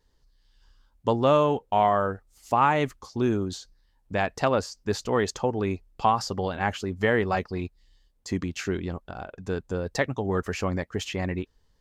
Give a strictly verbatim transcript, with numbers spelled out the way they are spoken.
Below are five clues that tell us this story is totally possible and actually very likely to be true. You know, uh, the, the technical word for showing that Christianity